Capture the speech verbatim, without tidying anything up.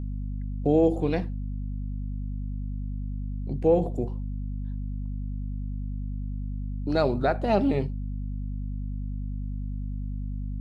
Porco, né? Um porco. Não, da terra mesmo.